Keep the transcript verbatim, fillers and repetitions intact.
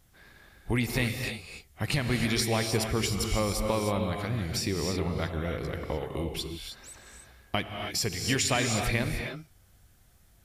What do you think? I can't believe you just liked this person's post, blah, blah, blah. I'm like, I didn't even see what it was. I went back and read it. I was like, oh, oops. I, I said, you're siding with him?